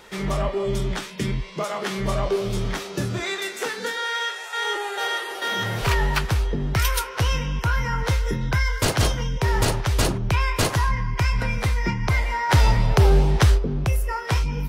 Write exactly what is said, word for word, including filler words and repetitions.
Bada boom, bada boom, bada boom.